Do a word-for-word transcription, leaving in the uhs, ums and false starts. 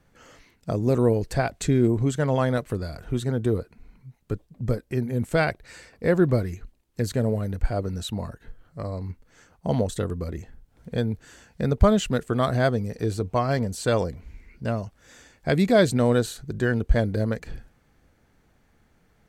a literal tattoo, who's going to line up for that? Who's going to do it? But, but in, in fact, everybody is going to wind up having this mark. Um, almost everybody. And, and the punishment for not having it is the buying and selling. Now, have you guys noticed that during the pandemic,